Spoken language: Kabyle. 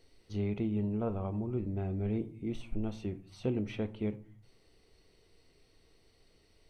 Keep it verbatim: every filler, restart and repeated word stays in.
Tiziri yenna dɣa Mulud Mɛemmri, Yusef Nasif d Salem Cakir.